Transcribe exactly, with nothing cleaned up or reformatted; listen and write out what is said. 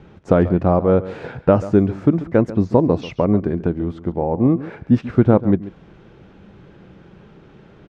gezeichnet habe. Das sind fünf ganz besonders spannende Interviews geworden, die ich geführt habe mit